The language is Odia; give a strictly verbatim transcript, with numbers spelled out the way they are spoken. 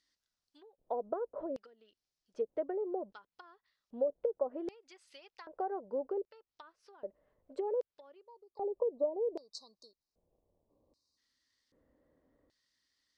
ମୁଁ ଅବାକ୍ ହୋଇଗଲି ଯେତେବେଳେ ମୋ ବାପା ମୋତେ କହିଲେ ଯେ ସେ ତାଙ୍କର ଗୁଗଲ୍ ପେ ପାସୱାର୍ଡ ଜଣେ ପରିବା ବିକାଳିକୁ ଜଣେଇ ଦେଇଛନ୍ତି।